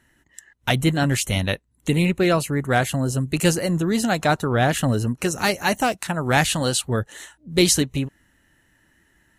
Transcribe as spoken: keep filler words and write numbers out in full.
I didn't understand it. Did anybody else read rationalism? Because, and the reason I got to rationalism, because I, I thought kind of rationalists were basically people